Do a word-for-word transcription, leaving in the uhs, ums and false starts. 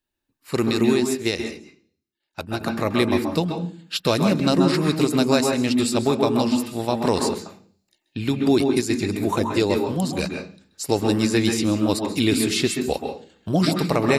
формируя связи. Однако проблема в том, что они обнаруживают разногласия между собой по множеству вопросов. Любой из этих двух отделов мозга, словно независимый мозг или существо, может управлять